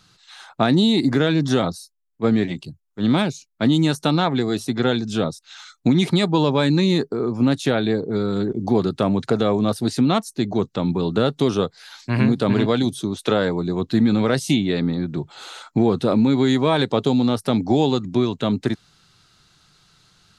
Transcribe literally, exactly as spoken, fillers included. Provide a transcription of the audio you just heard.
они играли джаз в Америке. Понимаешь? Они, не останавливаясь, играли джаз. У них не было войны в начале э, года, там вот когда у нас восемнадцатый год там был, да, тоже uh-huh, мы там uh-huh. революцию устраивали, вот именно в России я имею в виду. Вот, мы воевали, потом у нас там голод был, там